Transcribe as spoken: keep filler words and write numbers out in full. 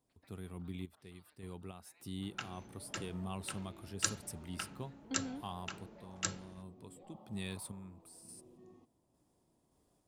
ktorí robili v tej, v tej oblasti a proste mal som akože srdce blízko mm-hmm. a potom postupne som